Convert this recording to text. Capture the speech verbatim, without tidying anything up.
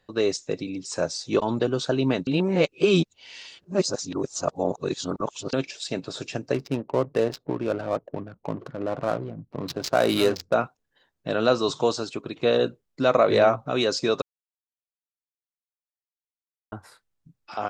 de esterilización de los alimentos y en mil ochocientos ochenta y cinco descubrió la vacuna contra la rabia. Entonces ahí está, eran las dos cosas. Yo creí que la rabia había sido otra. Ah,